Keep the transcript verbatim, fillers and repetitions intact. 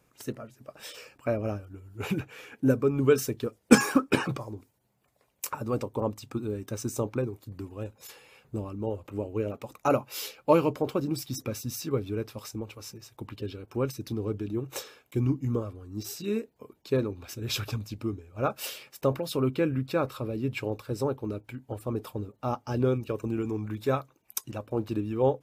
Je sais pas, je sais pas. Après, voilà, le, le, la bonne nouvelle, c'est que, pardon, Adam est encore un petit peu, est assez simplet, donc il devrait normalement pouvoir ouvrir la porte. Alors, oh, il reprend toi, dis-nous ce qui se passe ici. Ouais, Violette, forcément, tu vois, c'est compliqué à gérer pour elle. C'est une rébellion que nous, humains, avons initiée. Ok, donc bah, ça les choque un petit peu, mais voilà. C'est un plan sur lequel Lucas a travaillé durant treize ans et qu'on a pu enfin mettre en œuvre. Ah, Anon, qui a entendu le nom de Lucas, il apprend qu'il est vivant.